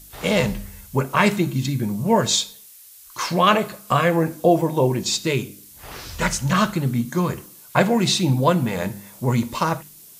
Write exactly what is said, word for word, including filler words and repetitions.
And what I think is even worse, chronic iron overloaded state. That's not going to be good. I've already seen one man where he popped